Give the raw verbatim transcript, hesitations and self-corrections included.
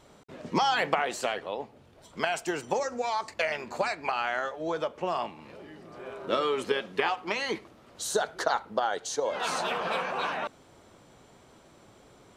My bicycle masters boardwalk and quagmire with a plum. Those that doubt me, suck cock by choice.